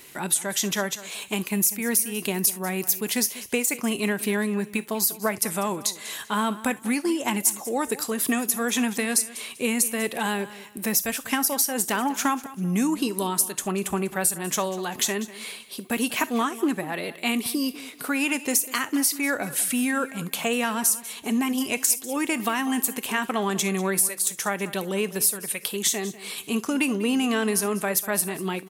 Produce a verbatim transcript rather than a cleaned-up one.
obstruction charge, and conspiracy against rights, which is basically interfering with people's right to vote. Uh, but really, at its core, the Cliff Notes version of this is that uh, the special counsel says Donald Trump knew he lost the twenty twenty presidential election, he, but he kept lying about it, and he created this atmosphere of fear and chaos, and then he exploited violence at the Capitol on January sixth to try to delay the certification, including leaning on his own Vice President Mike